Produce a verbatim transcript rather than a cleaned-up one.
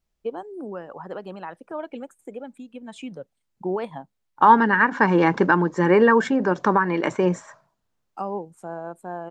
جبن و- وهتبقى جميله على فكره. وراك الميكس جبن فيه جبنه شيدر جواها. اه، ما انا عارفه هي هتبقى موتزاريلا وشيدر طبعا الاساس. اه ف... ف